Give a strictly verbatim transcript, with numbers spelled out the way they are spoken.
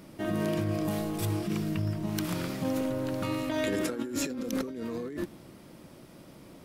¿Qué le estaba yo diciendo, Antonio? No oí.